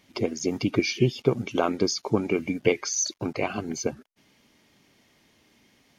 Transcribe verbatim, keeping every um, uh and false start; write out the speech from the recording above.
sind die Geschichte und Landeskunde Lübecks und der Hanse.